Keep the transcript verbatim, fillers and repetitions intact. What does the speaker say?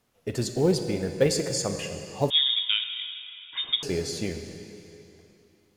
It has always been a basic assumption, obviously assumed.